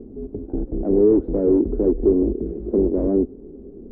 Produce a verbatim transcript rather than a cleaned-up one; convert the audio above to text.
and we're also creating some of our own